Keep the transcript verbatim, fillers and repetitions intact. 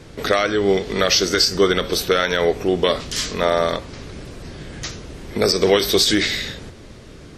Kraljevu na šezdeset godina postojanja ovog kluba, na, na zadovoljstvo svih